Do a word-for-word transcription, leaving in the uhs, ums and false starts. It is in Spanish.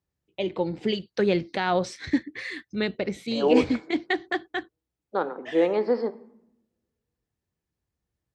el conflicto y el caos me Me persigue. gusta. No, no, yo en ese sentido